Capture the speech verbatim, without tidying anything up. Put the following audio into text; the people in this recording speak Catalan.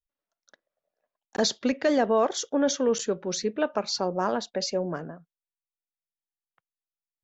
Explica llavors una solució possible per salvar l'espècie humana.